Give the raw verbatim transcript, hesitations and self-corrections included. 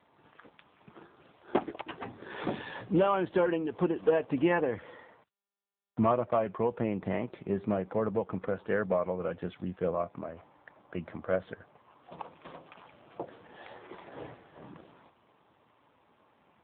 Now I'm starting to put it back together. Modified propane tank is my portable compressed air bottle that I just refill off my big compressor.